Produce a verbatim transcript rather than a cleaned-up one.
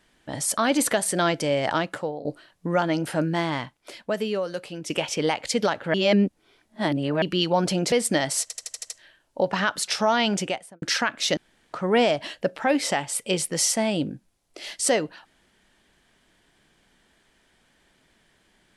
I discuss an idea I call running for mayor. Whether you're looking to get elected like Ian, and you may be wanting to business, or perhaps trying to get some traction in your career, the process is the same. So,